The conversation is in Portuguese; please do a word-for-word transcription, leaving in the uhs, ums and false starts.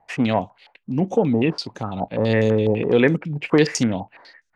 Sim, ó, no começo, cara, eh, eu lembro que foi assim, ó